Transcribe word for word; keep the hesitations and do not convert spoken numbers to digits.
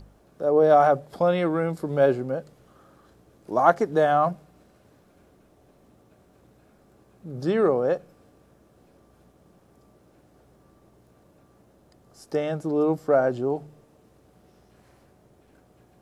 That way I have plenty of room for measurement. Lock it down. Zero it. Stand's a little fragile.